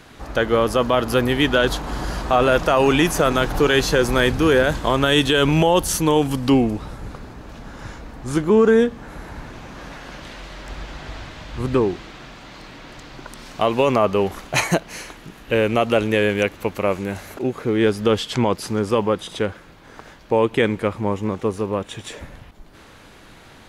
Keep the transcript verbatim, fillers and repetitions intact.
Tego za bardzo nie widać, ale ta ulica, na której się znajduje, ona idzie mocno w dół. Z góry w dół. Albo na dół. Nadal nie wiem, jak poprawnie. Uchył jest dość mocny, zobaczcie. Po okienkach można to zobaczyć.